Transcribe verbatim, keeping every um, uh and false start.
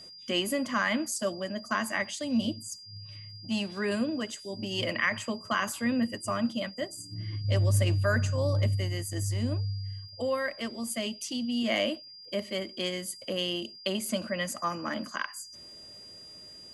days and times, so when the class actually meets, the room, which will be an actual classroom if it's on campus. It will say virtual if it is a Zoom, or it will say T B A if it is a asynchronous online class.